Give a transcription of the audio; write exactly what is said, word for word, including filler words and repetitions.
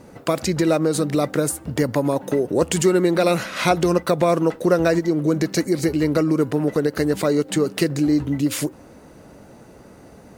partie de la maison de la presse de Bamako. Wattu joni min ngalan halde hono kabaru no kurangaji di gonde tagirde le ngallure Bamako ne kanya fa yotto kedde leydi ndi fu